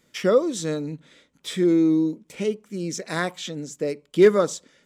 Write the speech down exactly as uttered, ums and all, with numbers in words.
chosen to take these actions that give us